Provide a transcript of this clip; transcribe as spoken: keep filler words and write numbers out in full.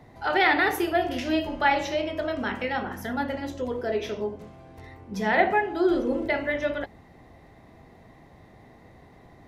હવે આના સિવાય બીજો એક ઉપાય છે કે તમે માટીના વાસણમાં તેને સ્ટોર કરી શકો. જ્યારે પણ દૂધ રૂમ ટેમ્પરેચર પર